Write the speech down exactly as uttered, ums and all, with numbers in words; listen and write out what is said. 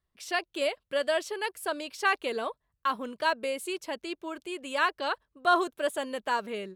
प्रेक्षककेँ प्रदर्शनक समीक्षा कयलहुँ आ हुनका बेसी क्षतिपूर्ति दिया कऽ बहुत प्रसन्नता भेल।